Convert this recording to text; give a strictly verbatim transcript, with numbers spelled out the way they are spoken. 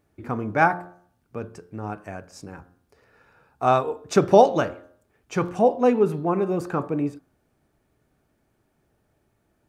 coming back, but not at Snap. Uh, Chipotle. Chipotle was one of those companies